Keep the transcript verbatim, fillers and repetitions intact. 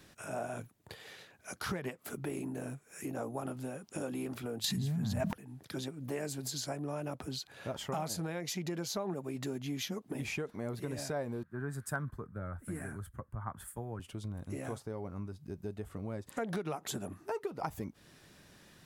uh, credit for being, uh, you know, one of the early influences yeah. for Zeppelin, because theirs was the same lineup as That's right. us, and they actually did a song that we did, You Shook Me. You Shook Me. I was going to yeah. say, there, there is a template there, I think, yeah. that was p- perhaps forged, wasn't it? And yeah. of course, they all went on the, the, the different ways. And good luck to them. And good, I think.